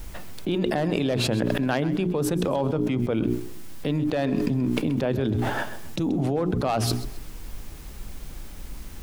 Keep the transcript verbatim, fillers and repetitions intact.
In an election, ninety percent of the people entitled to vote cast